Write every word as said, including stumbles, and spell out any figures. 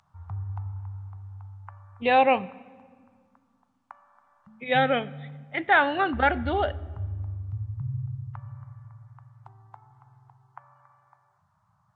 يا رب. يا رب. انت عموما برضو.